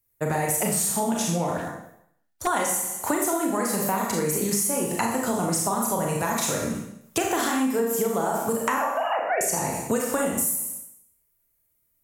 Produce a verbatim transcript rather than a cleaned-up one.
bags, and so much more. Plus, Quince only works with factories that use safe, ethical, and responsible manufacturing. Get the high-end goods you'll love without price tag with Quince.